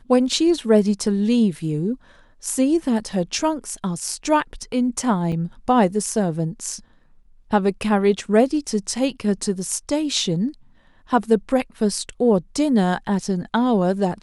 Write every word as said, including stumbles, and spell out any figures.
When she is ready to leave you, see that her trunks are strapped in time by the servants. Have a carriage ready to take her to the station. Have the breakfast or dinner at an hour that